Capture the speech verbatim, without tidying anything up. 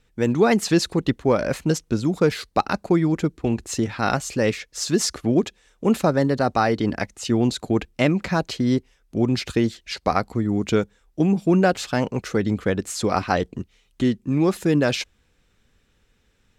Wenn du ein Swissquote-Depot eröffnest, besuche sparkoyote.ch slash Swissquote und verwende dabei den Aktionscode M K T Sparkoyote, um hundert Franken Trading Credits zu erhalten. Gilt nur für in der Sch